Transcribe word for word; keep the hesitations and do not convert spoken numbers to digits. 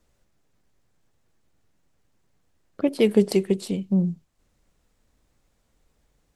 그치, 그치, 그치. 응.